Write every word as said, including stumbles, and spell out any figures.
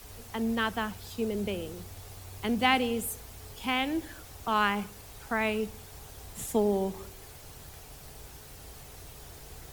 another human being. And that is, can I pray for